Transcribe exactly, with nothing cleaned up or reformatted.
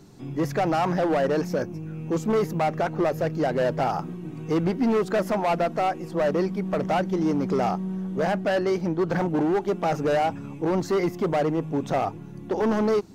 जिसका नाम है वायरल सच। उसमें इस बात का खुलासा किया गया था। एबीपी न्यूज का संवाददाता इस वायरल की पड़ताल के लिए निकला। वह पहले हिंदू धर्म गुरुओं के पास गया और उनसे इसके बारे में पूछा तो उन्होंने